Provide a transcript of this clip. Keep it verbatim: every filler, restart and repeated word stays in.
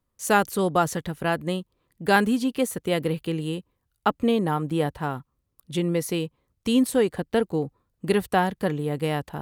ساتھ سو باسٹھ افراد نے گاندھی جی کے ستیہ گرہ کے لیے اپنے نام دیا تھا جن میں سے تین سو اکہتر کو گرفتار کر لیا گیا تھا ۔